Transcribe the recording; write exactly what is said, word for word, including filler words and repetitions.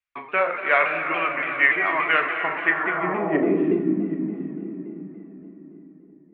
yardımcı olabileceğini ama biraz kompleksli gidince